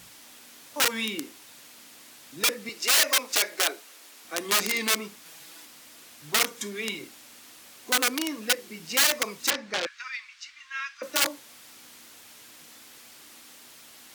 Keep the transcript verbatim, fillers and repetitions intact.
o wi lebbi jeegom caggal a ñohinomi. Bortu wi kono min lebbi jeegom caggal tawi mi jibinaako taw.